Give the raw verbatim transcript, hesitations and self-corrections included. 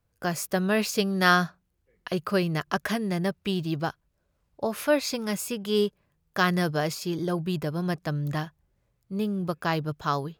ꯀꯁꯇꯃꯔꯁꯤꯡꯅ ꯑꯩꯈꯣꯏꯅ ꯑꯈꯟꯅꯅ ꯄꯤꯔꯤꯕ ꯑꯣꯐꯔꯁꯤꯡ ꯑꯁꯤꯒꯤ ꯀꯥꯟꯅꯕ ꯑꯁꯤ ꯂꯧꯕꯤꯗꯕ ꯃꯇꯝꯗ ꯅꯤꯡꯕ ꯀꯥꯏꯕ ꯐꯥꯎꯏ ꯫